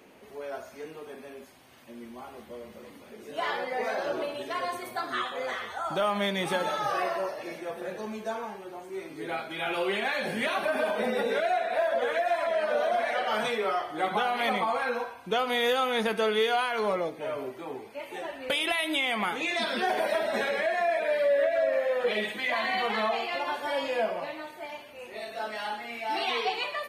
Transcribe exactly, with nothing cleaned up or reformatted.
fue haciendo tener en mi mano todo el pelo. Ya, los dominicanos están hablados. Dominicanos. Y yo ofrezco mi tamaño también. Mira, míralo bien el diablo. Domini, Domini, se te olvidó algo, loco. ¿Qué se te olvidó? Pila de ñema. Respira, por favor. Yo no sé qué. Mira, en esta